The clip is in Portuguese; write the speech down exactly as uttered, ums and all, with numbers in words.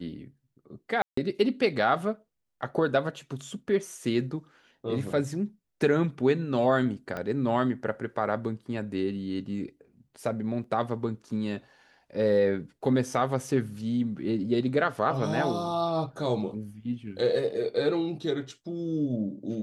E, cara, ele, ele pegava, acordava, tipo, super cedo, ele Aham. fazia um trampo enorme, cara, enorme pra preparar a banquinha dele, e ele, sabe, montava a banquinha, é, começava a servir, e, e aí ele gravava, né, o, Ah, calma. o vídeo. É- é- é- era um que era tipo.